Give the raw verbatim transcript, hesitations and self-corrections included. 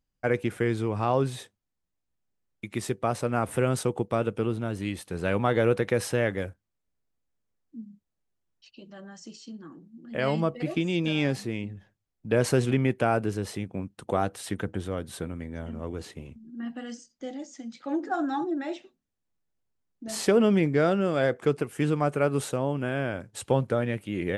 cara que fez o House e que se passa na França ocupada pelos nazistas. Aí uma garota que é cega. Acho que ainda não assisti, não. Mas É é uma pequenininha, interessante. assim, dessas limitadas, assim, com quatro, cinco episódios, se eu não me engano, algo assim. Mas parece interessante. Como que é o nome mesmo da Se eu não série? me engano, é porque eu tra- fiz uma tradução, né, espontânea aqui.